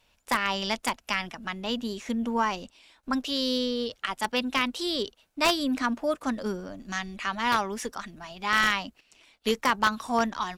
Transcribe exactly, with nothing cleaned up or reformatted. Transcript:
ใจและจัดการกับมันได้ดีขึ้นด้วยบางทีอาจจะเป็นการที่ได้ยินคำพูดคนอื่นมันทำให้เรารู้สึกอ่อนไหวได้หรือกับบางคนอ่อน